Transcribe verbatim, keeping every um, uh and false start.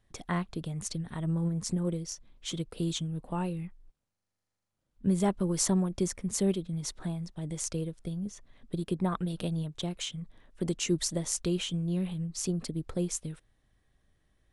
to act against him at a moment's notice, should occasion require. Mazeppa was somewhat disconcerted in his plans by this state of things, but he could not make any objection, for the troops thus stationed near him seemed to be placed there